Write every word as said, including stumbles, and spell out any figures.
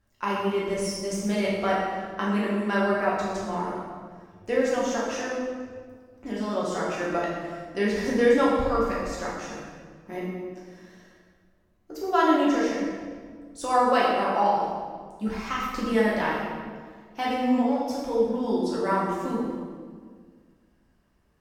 I needed this this minute, but I'm going to move my workout till tomorrow. There's no structure. There's a little structure, but there's there's no perfect structure, right? Let's move on to nutrition. So our what, our all. You have to be on a diet. Having multiple rules around food.